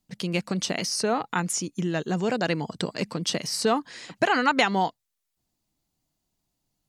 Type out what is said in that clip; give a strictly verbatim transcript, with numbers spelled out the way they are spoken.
working è concesso, anzi il lavoro da remoto è concesso, però non abbiamo